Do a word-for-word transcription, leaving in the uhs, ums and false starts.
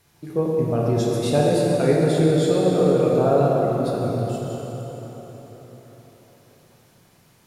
y partidos oficiales, habiendo sido solo derrotada en los amistosos.